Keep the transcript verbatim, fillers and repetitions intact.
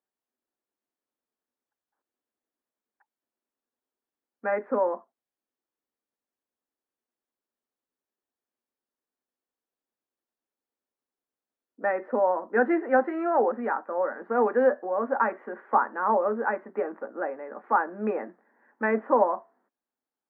没错。没错，尤其是尤其因为我是亚洲人，所以我就是我又是爱吃饭，然后我又是爱吃淀粉类那种饭面，没错。